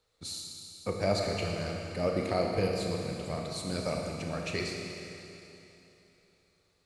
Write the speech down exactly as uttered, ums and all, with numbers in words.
A pass catcher, man. Gotta be Kyle Pitts looking at Devonta Smith. I don't think Jamar Chase